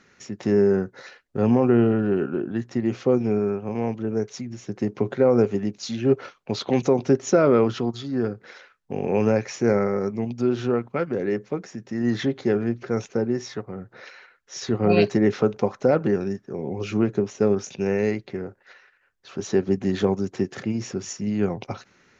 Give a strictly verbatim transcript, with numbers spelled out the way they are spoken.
C'était euh, vraiment le, le- les téléphones euh, vraiment emblématiques de cette époque-là. On avait des petits jeux, on se contentait de ça. Bah, aujourd'hui, euh, on, on a accès à un nombre de jeux incroyable, mais à l'époque, c'était les jeux qui avaient préinstallés sur, euh, sur euh, le Ouais. téléphone portable et on, est- on jouait comme ça au Snake. euh, je sais pas s'il y avait des genres de Tetris aussi en partie.